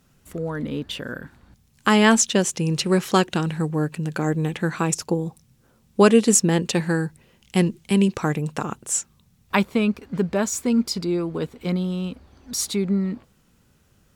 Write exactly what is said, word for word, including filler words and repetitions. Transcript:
for nature. I asked Justine to reflect on her work in the garden at her high school, what it has meant to her, and any parting thoughts. I think the best thing to do with any student